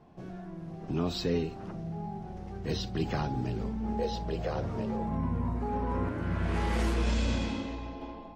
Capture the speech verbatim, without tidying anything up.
No sé. Explicádmelo, explicádmelo.